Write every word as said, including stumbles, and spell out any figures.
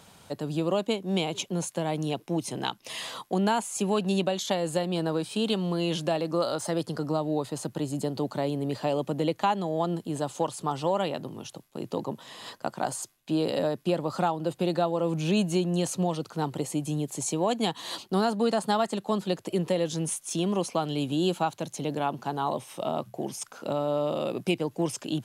Это в Европе мяч на стороне Путина. У нас сегодня небольшая замена в эфире. Мы ждали советника главы Офиса президента Украины Михаила Подоляка, но он из-за форс-мажора, я думаю, что по итогам как раз первых раундов переговоров в Джиде не сможет к нам присоединиться сегодня. Но у нас будет основатель Conflict Intelligence Team Руслан Левиев, автор телеграм-каналов Курск, Пепел Курск и